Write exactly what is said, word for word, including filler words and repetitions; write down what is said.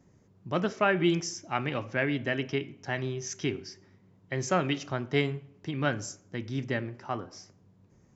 Butterfly wings are made of very delicate tiny scales, and some of which contain pigments that give them colours.